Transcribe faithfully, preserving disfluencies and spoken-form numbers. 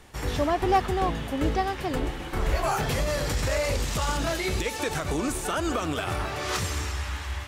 সময় পেলে এখনো কুমিরডাঙ্গা খেলেন? দেখতে থাকুন সান বাংলা।